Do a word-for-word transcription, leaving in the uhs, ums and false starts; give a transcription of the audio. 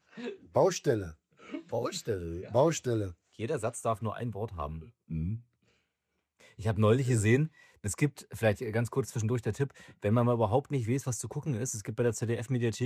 Baustelle. Baustelle, ja. Baustelle. Jeder Satz darf nur ein Wort haben. Mhm. Ich habe neulich gesehen, es gibt, vielleicht ganz kurz zwischendurch der Tipp, wenn man mal überhaupt nicht weiß, was zu gucken ist, es gibt bei der Z D F-Mediathek